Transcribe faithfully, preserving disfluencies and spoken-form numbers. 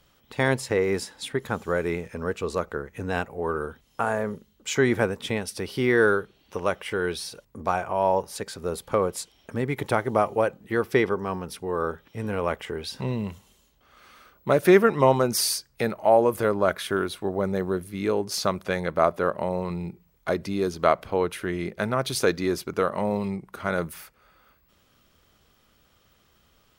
Terrence Hayes, Srikanth Reddy, and Rachel Zucker in that order. I'm sure you've had the chance to hear the lectures by all six of those poets. Maybe you could talk about what your favorite moments were in their lectures. Mm. My favorite moments in all of their lectures were when they revealed something about their own ideas about poetry, and not just ideas, but their own kind of